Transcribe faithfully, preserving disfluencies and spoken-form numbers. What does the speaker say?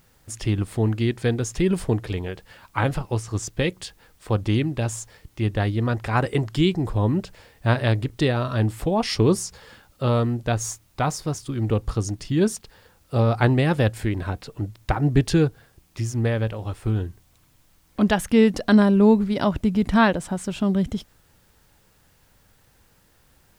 ins Telefon geht, wenn das Telefon klingelt. Einfach aus Respekt vor dem, dass dir da jemand gerade entgegenkommt. Ja, er gibt dir ja einen Vorschuss, ähm, dass das, was du ihm dort präsentierst, äh, einen Mehrwert für ihn hat. Und dann bitte diesen Mehrwert auch erfüllen. Und das gilt analog wie auch digital. Das hast du schon richtig